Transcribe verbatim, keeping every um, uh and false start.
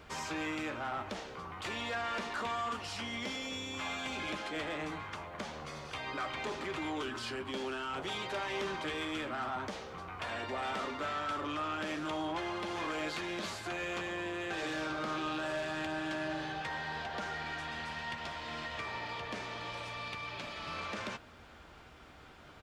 Sera ti accorgi che l'atto più dolce di una vita intera è guardarla e non resisterle.